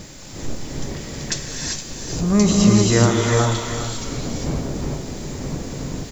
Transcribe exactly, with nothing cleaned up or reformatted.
Мы семья.